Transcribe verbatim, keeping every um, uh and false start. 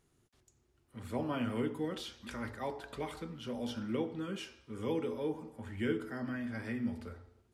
Van mijn hooikoorts krijg ik altijd klachten zoals een loopneus, rode ogen of jeuk aan mijn gehemelte.